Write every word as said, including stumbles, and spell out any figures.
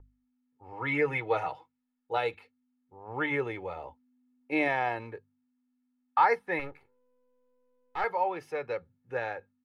really well, like really well. And I think I've always said that that